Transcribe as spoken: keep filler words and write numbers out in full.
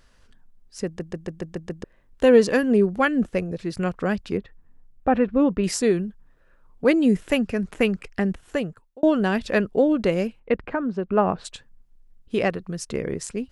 said the d-d-d-d-d. There is only one thing that is not right yet, but it will be soon. When you think and think and think all night and all day, it comes at last, he added mysteriously.